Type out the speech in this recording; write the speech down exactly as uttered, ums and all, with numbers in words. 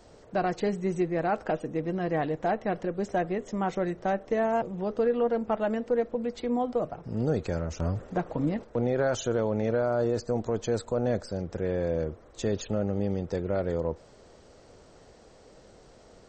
Dar acest deziderat, ca să devină realitate, ar trebui să aveți majoritatea voturilor în Parlamentul Republicii Moldova. Nu e chiar așa. Dar cum e? Unirea și reunirea este un proces conex între ceea ce noi numim integrare europeană.